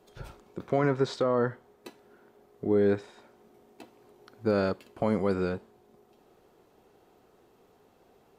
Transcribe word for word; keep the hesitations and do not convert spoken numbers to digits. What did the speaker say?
the point of the star with the point where the